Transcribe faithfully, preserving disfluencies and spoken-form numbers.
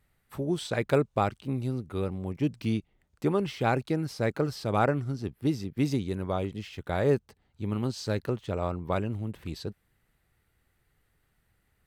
فوٗس cycle parking ہٕنٛز غٲر موجودگی تِمَن شہرٕ کٮ۪ن سائیکل سوارَن ہٕنٛز وِزِ وِزِ یِنہٕ واجیٚنہِ شکایت، یِمَن منٛز سائیکل چلاون والٮ۪ن ہُنٛد فیٖصد۔